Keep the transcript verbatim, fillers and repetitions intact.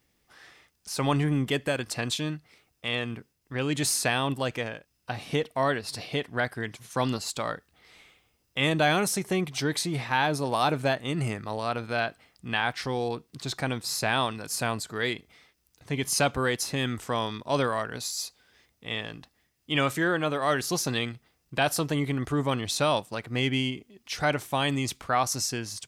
Someone who can get that attention and really just sound like a, a hit artist, a hit record from the start. And I honestly think Drixie has a lot of that in him, a lot of that natural just kind of sound that sounds great. I think it separates him from other artists. And, you know, if you're another artist listening, that's something you can improve on yourself. Like maybe try to find these processes